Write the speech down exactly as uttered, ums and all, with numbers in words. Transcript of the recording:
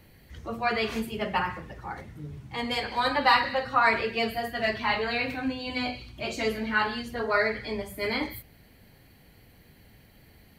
before they can see the back of the card. And then on the back of the card, it gives us the vocabulary from the unit. It shows them how to use the word in the sentence.